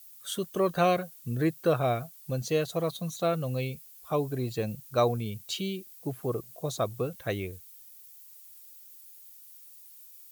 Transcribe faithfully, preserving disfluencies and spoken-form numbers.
सूत्रधार नृत्यहा मोनसे सरासनस्रा नङै फावगिरिजों गावनि थि गुफुर खसाब्बो थायो।